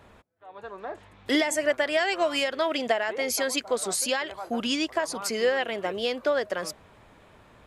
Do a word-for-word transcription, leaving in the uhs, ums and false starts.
La Secretaría de Gobierno brindará atención psicosocial, jurídica, subsidio de arrendamiento, de transporte